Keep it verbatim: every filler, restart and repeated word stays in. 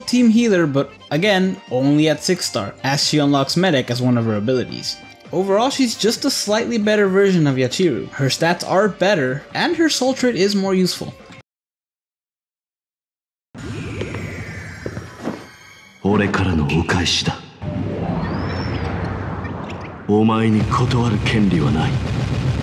Team Healer, but again, only at six star, as she unlocks Medic as one of her abilities. Overall, she's just a slightly better version of Yachiru. Her stats are better, and her soul trait is more useful.